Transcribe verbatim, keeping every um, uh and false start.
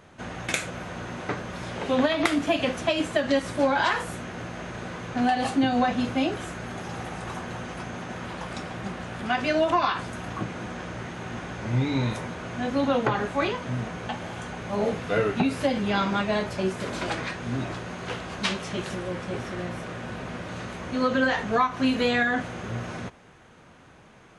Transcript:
We'll let him take a taste of this for us and let us know what he thinks. It might be a little hot. Mmm. There's a little bit of water for you. Mm. Oh, very. You said yum. I gotta taste it too. Mm. Let me taste a little taste of this. A little bit of that broccoli there.